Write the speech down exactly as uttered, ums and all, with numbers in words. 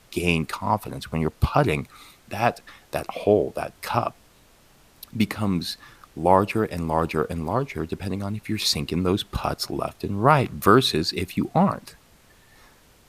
gain confidence. When you're putting, that that hole, that cup, becomes larger and larger and larger depending on if you're sinking those putts left and right versus if you aren't.